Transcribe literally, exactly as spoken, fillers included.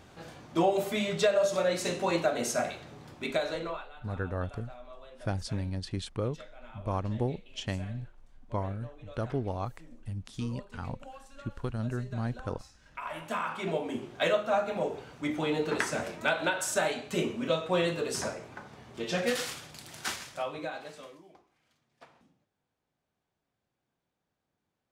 Don't feel jealous when I say point on my side, because I know a lot, muttered Arthur, fastening as he spoke, bottom bolt, chain, bar, double lock, and key out to put under my pillow. I talking about me. I don't talking about we pointing to the side. Not not side thing. We don't point it to the side. You check it? Now we got this on room.